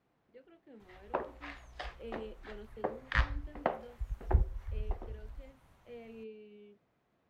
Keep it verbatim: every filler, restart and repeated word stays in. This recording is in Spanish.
Yo creo que muero, pues, eh, bueno, según tengo entendido, eh, creo que es el